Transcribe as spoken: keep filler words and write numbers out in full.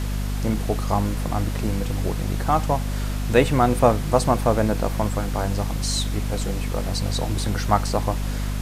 im Programm von Ambiclean mit dem roten Indikator. Welche man, was man verwendet davon von den beiden Sachen ist wie persönlich überlassen. Das ist auch ein bisschen Geschmackssache.